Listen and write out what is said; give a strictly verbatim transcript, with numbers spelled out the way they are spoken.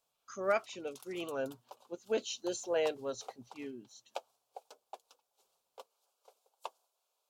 corruption of Greenland, with which this land was confused.